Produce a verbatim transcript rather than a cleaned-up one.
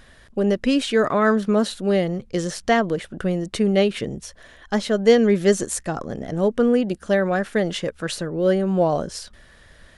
When the peace your arms must win is established between the two nations, I shall then revisit Scotland and openly declare my friendship for Sir William Wallace."